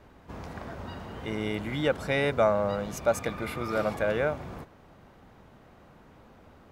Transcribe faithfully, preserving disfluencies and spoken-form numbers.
Et lui, après, ben, il se passe quelque chose à l'intérieur.